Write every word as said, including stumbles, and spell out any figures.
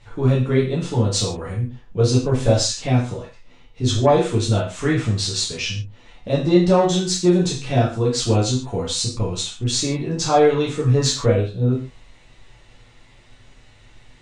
who had great influence over him, was a professed Catholic. His wife was not free from suspicion, and the indulgence given to Catholics was, of course, supposed to proceed entirely from his credit.